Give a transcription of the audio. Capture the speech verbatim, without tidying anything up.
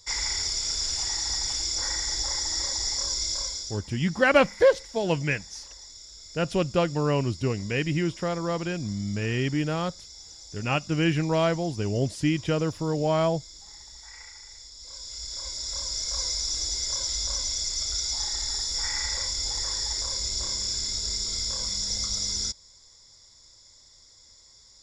Or two. You grab a fistful of mints. That's what Doug Marrone was doing. Maybe he was trying to rub it in. Maybe not. They're not division rivals. They won't see each other for a while.